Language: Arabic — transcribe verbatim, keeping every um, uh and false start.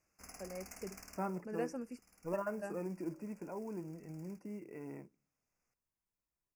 ولا هي كده فاهمك. طيب مدرسة مفيش. طب انا عندي سؤال، انت قلت لي في الاول ان ان انت آه